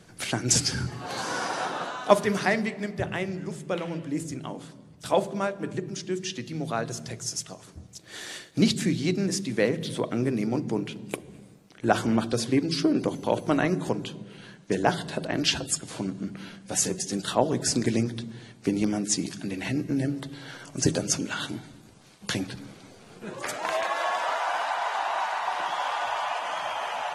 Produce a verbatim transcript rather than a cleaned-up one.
pflanzt. Auf dem Heimweg nimmt er einen Luftballon und bläst ihn auf. Draufgemalt mit Lippenstift steht die Moral des Textes drauf. Nicht für jeden ist die Welt so angenehm und bunt. Lachen macht das Leben schön, doch braucht man einen Grund. Wer lacht, hat einen Schatz gefunden, was selbst den Traurigsten gelingt, wenn jemand sie an den Händen nimmt und sie dann zum Lachen bringt.